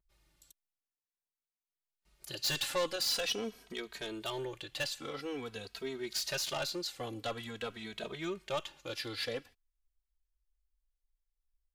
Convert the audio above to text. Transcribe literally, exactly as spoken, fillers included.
That's it for this session. You can download the test version with a three weeks test license from w w w dot virtual shape